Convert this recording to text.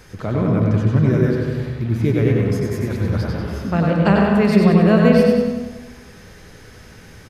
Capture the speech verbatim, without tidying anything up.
Caló en Artes y Humanidades y Lucía Gallego en Ciencias de la Salud. Vale, Artes y Humanidades.